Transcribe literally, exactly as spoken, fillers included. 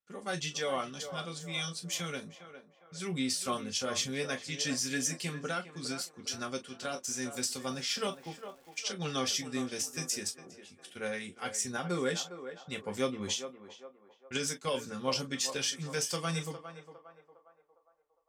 Prowadzi działalność na rozwijającym się rynku. Z drugiej strony trzeba się jednak liczyć z ryzykiem braku zysku, czy nawet utraty zainwestowanych środków, w szczególności gdy inwestycje spółki, której akcje nabyłeś, nie powiodły się. Ryzykowne może być też inwestowanie w